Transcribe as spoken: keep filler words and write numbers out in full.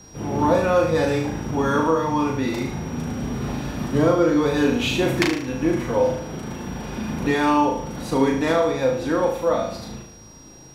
Right on heading wherever I want to be. Now I'm going to go ahead and shift it into neutral. Now, so we, now we have zero thrust.